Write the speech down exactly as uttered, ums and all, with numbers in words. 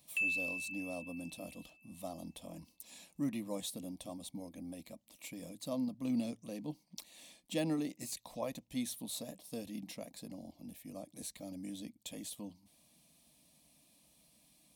Frizzell's new album entitled Valentine. Rudy Royston and Thomas Morgan make up the trio. It's on the Blue Note label. Generally, it's quite a peaceful set, thirteen tracks in all, and if you like this kind of music, tasteful,